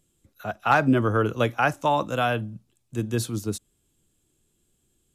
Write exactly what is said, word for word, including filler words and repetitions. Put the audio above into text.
I, I've never heard of it. Like, I thought that I that this was the